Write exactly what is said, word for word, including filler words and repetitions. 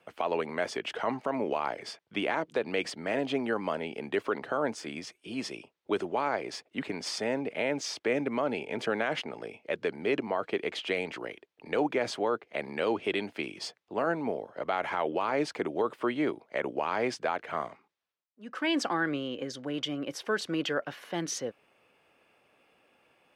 The following message comes from Wise, the app that makes managing your money in different currencies easy. With Wise, you can send and spend money internationally at the mid-market exchange rate. No guesswork and no hidden fees. Learn more about how Wise could work for you at wise dot com. Ukraine's army is waging its first major offensive.